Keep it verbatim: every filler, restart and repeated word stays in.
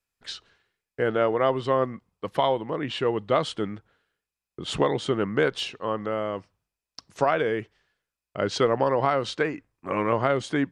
And uh, when I was on the Follow the Money show with Dustin, Swedelson, and Mitch on uh, Friday, I said, I'm on Ohio State. I'm on Ohio State